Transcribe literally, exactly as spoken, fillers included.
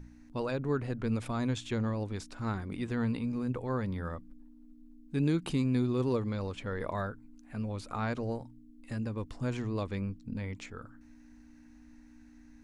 While Edward had been the finest general of his time, either in England or in Europe, the new king knew little of military art and was idle and of a pleasure-loving nature.